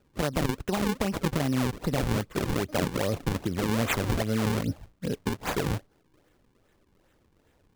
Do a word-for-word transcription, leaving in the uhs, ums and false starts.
Well, Tony, thanks for planning this together. I appreciate that, Wallace. Thank you very much for having me. It's, uh,